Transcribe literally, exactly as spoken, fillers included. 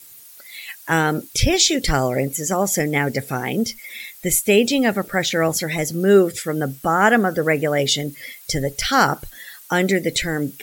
Um, tissue tolerance is also now defined. The staging of a pressure ulcer has moved from the bottom of the regulation to the top under the term